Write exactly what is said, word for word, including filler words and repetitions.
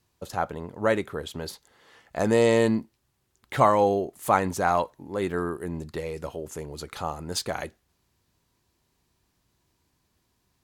stuff's happening right at Christmas. And then Carl finds out later in the day the whole thing was a con. This guy